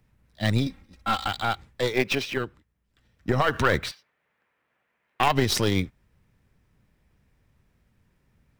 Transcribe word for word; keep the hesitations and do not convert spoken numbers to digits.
And he, uh, uh, it just, your, your heart breaks. Obviously,